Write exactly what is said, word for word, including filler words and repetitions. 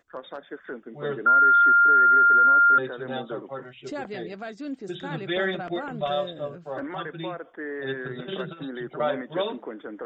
Și așa și sunt în continuare și spre regretele noastre încă avem un de lucru. Ce avem? Evaziuni fiscale, contrabandă? În mare parte, infracțiunile economice sunt concentrate